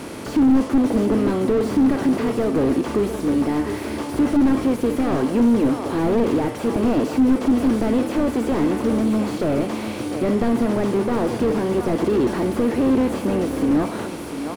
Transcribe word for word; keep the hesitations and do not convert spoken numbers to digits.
식료품 공급망도 심각한 타격을 입고 있습니다. 슈퍼마켓에서 육류, 과일, 야채 등의 식료품 선반이 채워지지 않고 있는 현실에 연방 장관들과 업계 관계자들이 밤새 회의를 진행했으며